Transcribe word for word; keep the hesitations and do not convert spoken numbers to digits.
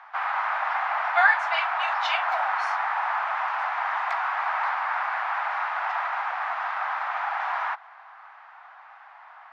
Birds make new jingles.